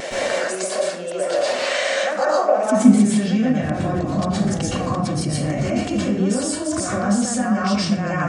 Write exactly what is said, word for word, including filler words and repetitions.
Istraživanja na polju komponentske kompetencije tehnike bili su u skladu sa naučnim radom